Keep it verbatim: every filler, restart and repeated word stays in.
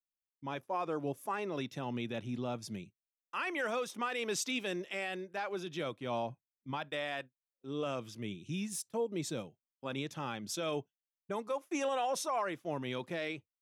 My father will finally tell me that he loves me. I'm your host. My name is Steven, and that was a joke, y'all. My dad loves me. He's told me so plenty of times. So don't go feeling all sorry for me, okay?